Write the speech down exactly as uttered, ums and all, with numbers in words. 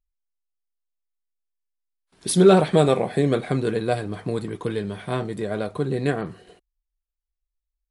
بسم الله الرحمن الرحيم. الحمد لله المحمود بكل المحامد على كل النعم.